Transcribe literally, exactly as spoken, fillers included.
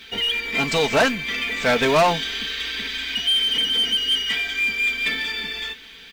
Until then, fare thee well.